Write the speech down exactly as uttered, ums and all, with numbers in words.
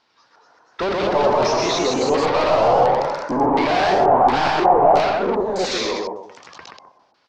Tot i que la justícia li dona la raó, l'Ordenat ha aprovat una votació.